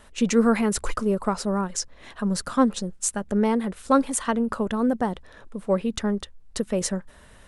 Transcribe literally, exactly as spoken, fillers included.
She drew her hands quickly across her eyes, and was conscious that the man had flung his hat and coat on the bed before he turned to face her.